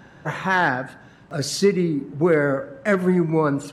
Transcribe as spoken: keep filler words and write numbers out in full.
have a city where everyone